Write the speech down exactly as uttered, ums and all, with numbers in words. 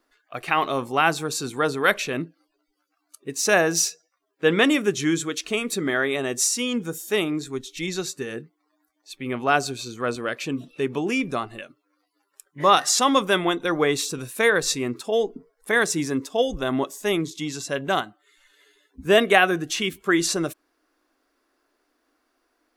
account of Lazarus' resurrection, it says, "Then many of the Jews which came to Mary and had seen the things which Jesus did," speaking of Lazarus' resurrection, "they believed on him. But some of them went their ways to the Pharisee and told, Pharisees and told them what things Jesus had done. Then gathered the chief priests and the